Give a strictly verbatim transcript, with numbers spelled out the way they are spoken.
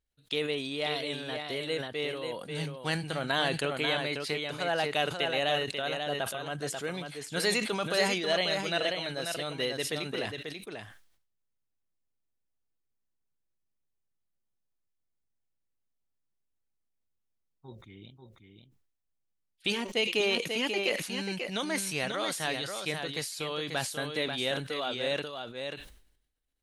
que veía en la tele, pero no encuentro nada. Creo que ya me eché toda la cartelera de todas las plataformas de streaming. No sé si tú me puedes ayudar en alguna recomendación de, de película. De, de película. Ok, ok. Fíjate que, fíjate que, fíjate que no me cierro, o sea, yo siento que soy bastante abierto a ver